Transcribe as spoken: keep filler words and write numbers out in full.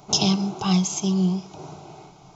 campsite